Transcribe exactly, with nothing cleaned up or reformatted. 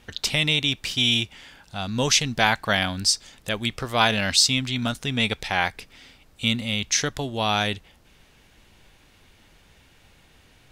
ten eighty p uh, motion backgrounds that we provide in our C M G monthly mega pack in a triple wide